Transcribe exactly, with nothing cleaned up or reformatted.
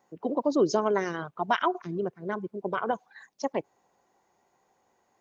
Cũng có có rủi ro là có bão, à, nhưng mà tháng năm thì không có bão đâu, chắc phải